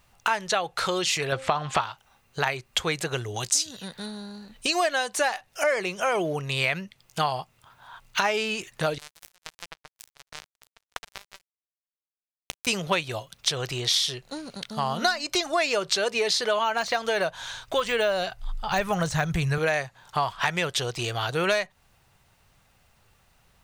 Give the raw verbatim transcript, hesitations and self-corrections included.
按照科学的方法来推这个逻辑。嗯嗯，因为呢，在二零二五年哦 ，I 的一定会有折叠式。嗯嗯嗯，哦，那一定会有折叠式的话，那相对的，过去的 iPhone 的产品，对不对？哦，还没有折叠嘛，对不对？